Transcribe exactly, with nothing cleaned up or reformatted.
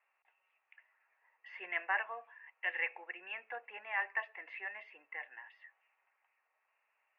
Sin embargo, el recubrimiento tiene altas tensiones internas.